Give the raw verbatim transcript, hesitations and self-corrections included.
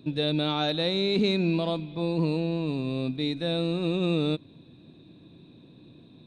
دم عليهم ربهم بذنب